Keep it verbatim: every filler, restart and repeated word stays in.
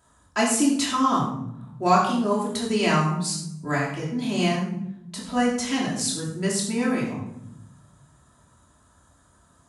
I see Tom walking over to the elms, racket in hand, to play tennis with Miss Muriel.